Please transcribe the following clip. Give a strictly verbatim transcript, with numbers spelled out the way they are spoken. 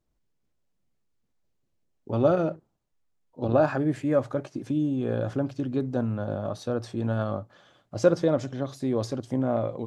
والله والله يا حبيبي، في افكار كتير، في افلام كتير جدا اثرت فينا، اثرت فينا بشكل شخصي، واثرت فينا